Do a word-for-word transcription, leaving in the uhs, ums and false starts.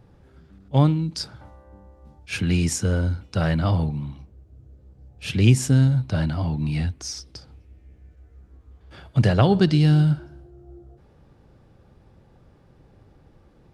und schließe deine Augen. Schließe deine Augen jetzt und erlaube dir,